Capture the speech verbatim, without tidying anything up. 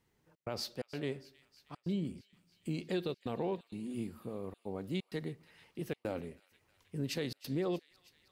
распяли они, и этот народ, и их руководители, и так далее. И начали смело